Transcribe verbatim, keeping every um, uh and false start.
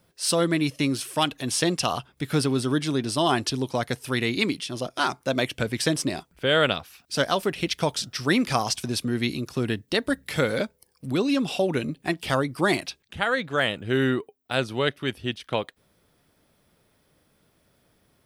so many things front and center because it was originally designed to look like a three D image. And I was like, ah, that makes perfect sense now. Fair enough. So Alfred Hitchcock's dream cast for this movie included Deborah Kerr, William Holden, and Cary Grant. Cary Grant, who has worked with Hitchcock